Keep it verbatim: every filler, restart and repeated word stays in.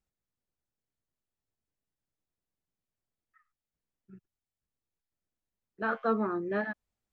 لا طبعا، لا.